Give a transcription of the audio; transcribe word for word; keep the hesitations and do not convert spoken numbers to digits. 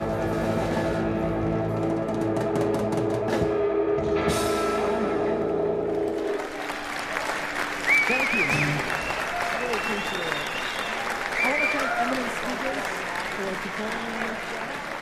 Thank you. I really appreciate it. I want to thank Eminent Speakers for supporting me.